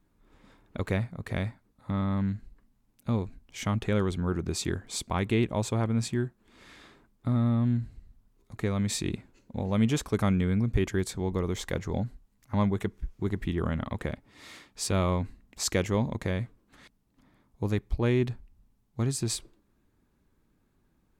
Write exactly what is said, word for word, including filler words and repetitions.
Okay, okay. Um, oh, Sean Taylor was murdered this year. Spygate also happened this year. Um, okay, let me see. Well, let me just click on New England Patriots. We'll go to their schedule. I'm on Wiki- Wikipedia right now. Okay, so schedule. Okay. Well, they played. What is this?